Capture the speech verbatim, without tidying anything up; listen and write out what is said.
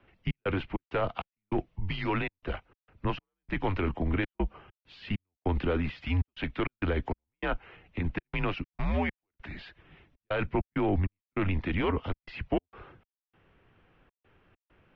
y la respuesta ha sido violenta, no solamente contra el Congreso, sino contra distintos sectores de la economía en términos muy fuertes. Ya el propio ministro del Interior anticipó